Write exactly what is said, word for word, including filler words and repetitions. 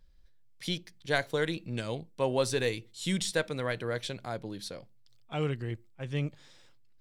Peak Jack Flaherty? No. But was it a huge step in the right direction? I believe so. I would agree. I think